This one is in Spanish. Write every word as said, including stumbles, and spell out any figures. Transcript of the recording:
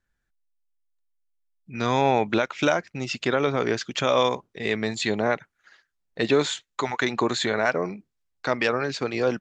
No, Black Flag ni siquiera los había escuchado eh, mencionar. Ellos como que incursionaron, cambiaron el sonido del